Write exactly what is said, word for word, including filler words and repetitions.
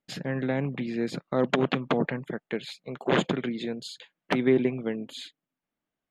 And land breezes are both important factors in coastal regions' prevailing winds.